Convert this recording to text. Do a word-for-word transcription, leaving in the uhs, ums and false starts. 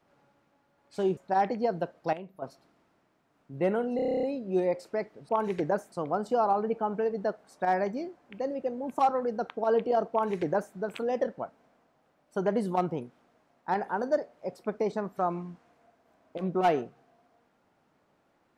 So, if strategy of the client first, then only you expect quantity. That's so once you are already comfortable with the strategy, then we can move forward with the quality or quantity. That's that's the later part. So that is one thing. And another expectation from employee,